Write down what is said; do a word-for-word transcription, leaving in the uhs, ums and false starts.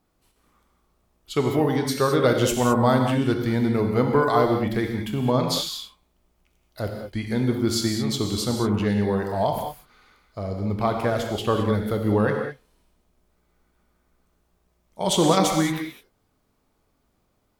So before we get started, I just want to remind you that at the end of November, I will be taking two months at the end of this season, so December and January off. Uh, then the podcast will start again in February. Also, last week,